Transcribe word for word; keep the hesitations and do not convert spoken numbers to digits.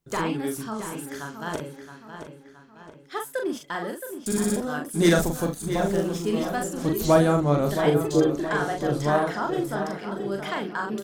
Deines Hauses Krawall. Hast du nicht alles? Nee, das war vor zwei Jahren. Vor zwei Jahren war das. dreizehn Stunden Arbeit am Tag, kaum den Sonntag in Ruhe, kein Abend.